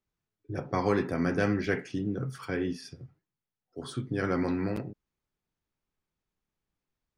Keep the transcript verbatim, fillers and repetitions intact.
La parole est à Madame Jacqueline Fraysse, pour soutenir l'amendement.